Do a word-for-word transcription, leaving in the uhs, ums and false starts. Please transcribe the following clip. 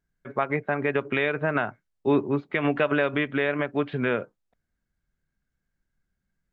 पाकिस्तान के जो प्लेयर्स है ना, उ, उसके मुकाबले अभी प्लेयर में कुछ